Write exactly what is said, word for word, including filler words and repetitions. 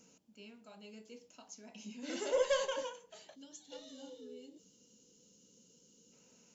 Damn, got negative thoughts right here. No self love man.